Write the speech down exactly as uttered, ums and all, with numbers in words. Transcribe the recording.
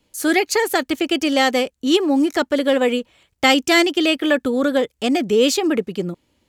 സുരക്ഷാ സർട്ടിഫിക്കറ്റ് ഇല്ലാതെ ഈ മുങ്ങിക്കപ്പലുകൾ വഴി ടൈറ്റാനിക്കിലേക്കുള്ള ടൂറുകൾ എന്നെ ദേഷ്യം പിടിപ്പിക്കുന്നു.